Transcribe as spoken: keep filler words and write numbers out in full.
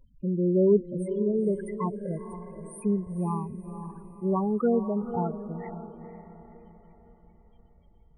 and the road as he looked at it seemed long, longer than ever.